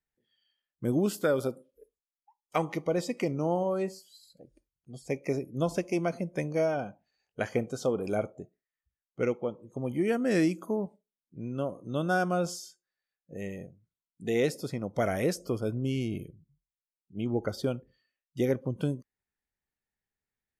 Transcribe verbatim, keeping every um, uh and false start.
Me gusta, o sea, aunque parece que no es, no sé qué, no sé qué imagen tenga la gente sobre el arte, pero cuando, como yo ya me dedico, no, no nada más eh, de esto, sino para esto, o sea, es mi, mi vocación. Llega el punto en